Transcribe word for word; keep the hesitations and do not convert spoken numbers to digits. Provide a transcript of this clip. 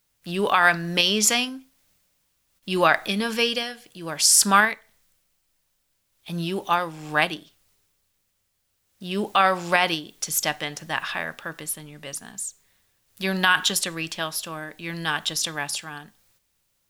You are amazing. You are innovative. You are smart. And you are ready. You are ready to step into that higher purpose in your business. You're not just a retail store. You're not just a restaurant.